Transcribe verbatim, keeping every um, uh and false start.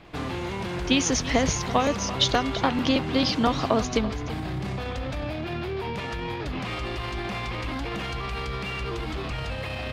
Dieses Pestkreuz stammt angeblich noch aus dem